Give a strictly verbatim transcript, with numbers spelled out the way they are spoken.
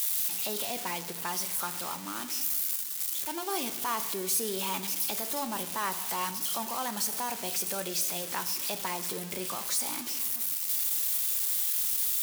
eikä epäilty pääse katoamaan. Tämä vaihe päättyy siihen, että tuomari päättää, onko olemassa tarpeeksi todisteita epäiltyyn rikokseen.